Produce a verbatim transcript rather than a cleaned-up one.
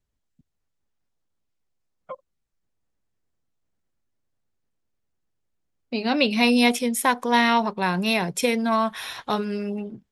Mình á, mình hay nghe trên SoundCloud hoặc là nghe ở trên ờ, ừm,